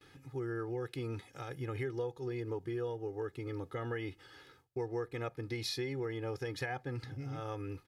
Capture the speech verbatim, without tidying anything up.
We're working, uh, you know, here locally in Mobile. We're working in Montgomery. We're working up in D C where, you know, things happen. Mm-hmm. Um,